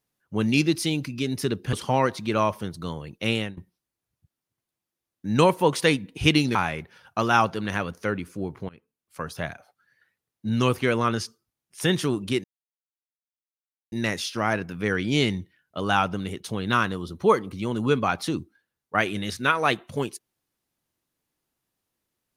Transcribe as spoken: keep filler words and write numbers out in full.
when neither team could get into the paint, it's hard to get offense going. And Norfolk State hitting the tide allowed them to have a thirty-four point first half. North Carolina Central getting in that stride at the very end allowed them to hit twenty-nine. It was important because you only win by two, right? And it's not like points